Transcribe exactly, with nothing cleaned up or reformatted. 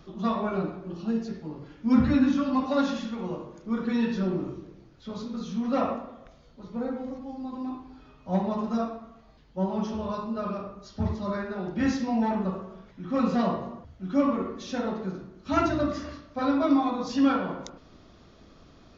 Ұзақ ойландық, бұны қалай етсек болады? Өркениет жолына қалай шешуге болады? Өркениет жолына. Сосын біз жуырда, біз бір ай болдық болмады ма? Алматыда Балуан Шолақ атындағы спорт сарайында ол бес мың орындық үлкен зал, үлкен бір іс-шара өткіздік. Қанша да пәленбай маған сыймай қалды.